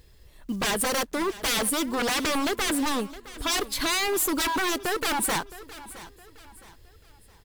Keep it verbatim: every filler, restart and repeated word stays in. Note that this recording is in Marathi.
बाजारातून ताजे गुलाब आणलेत आज मी. फार छान सुगंध येतोय त्यांचा.